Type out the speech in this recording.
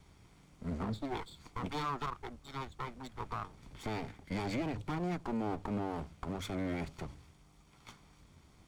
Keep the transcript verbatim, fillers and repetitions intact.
Uh-huh. Así es. ¿Por qué los argentinos estáis muy tocados? Sí. ¿Y allí en España cómo, cómo, cómo se vive esto?